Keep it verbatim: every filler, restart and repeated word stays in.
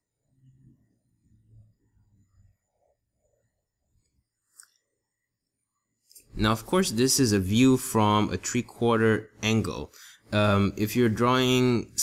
Now, of course, this is a view from a three-quarter angle. Um, if you're drawing